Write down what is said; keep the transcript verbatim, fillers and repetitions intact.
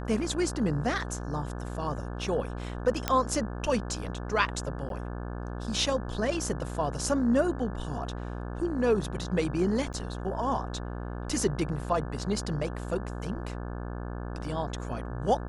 "There is wisdom in that," laughed the father, joy. But the aunt said, "Doity, and drat the boy." "He shall play," said the father, "some noble part. Who knows but it may be in letters or art? 'Tis a dignified business to make folk think." But the aunt cried, "What